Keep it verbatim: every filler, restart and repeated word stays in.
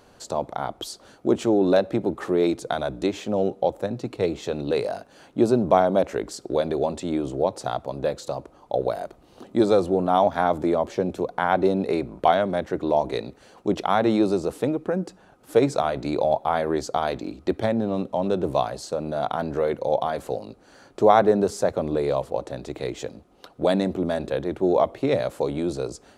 desktop apps, which will let people create an additional authentication layer using biometrics when they want to use WhatsApp on desktop or web. Users will now have the option to add in a biometric login, which either uses a fingerprint, Face I D or Iris I D, depending on, on the device, on uh, Android or iPhone, to add in the second layer of authentication. When implemented, it will appear for users